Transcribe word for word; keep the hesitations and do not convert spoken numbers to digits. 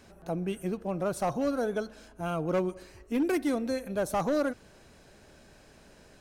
தம்பி இது போன்ற சகோதரர்கள் உறவு. இன்றைக்கு வந்து இந்த சகோதரர்